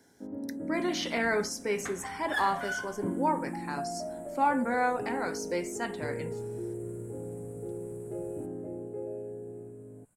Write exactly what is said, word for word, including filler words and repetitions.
British Aerospace's head office was in Warwick House, Farnborough Aerospace Centre in